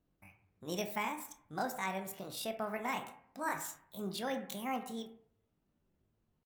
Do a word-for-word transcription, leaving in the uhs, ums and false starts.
Need it fast? Most items can ship overnight. Plus, enjoy guaranteed